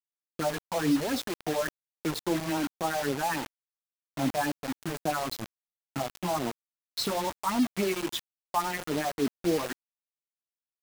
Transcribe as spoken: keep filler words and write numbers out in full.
But according to this report, it was going on prior to that, and back in two thousand twelve. So on page five of that report,